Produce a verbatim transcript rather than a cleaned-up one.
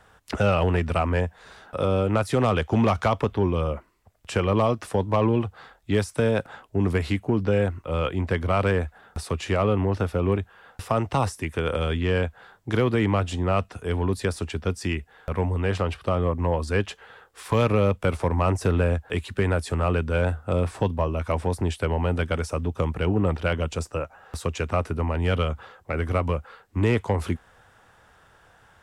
a unei drame uh, naționale. Cum la capătul uh, celălalt, fotbalul este un vehicul de uh, integrare socială în multe feluri fantastic. Uh, e greu de imaginat evoluția societății românești la începutul anilor nouăzeci fără performanțele echipei naționale de uh, fotbal. Dacă au fost niște momente care să aducă împreună întreaga această societate de o manieră mai degrabă neconflictuală,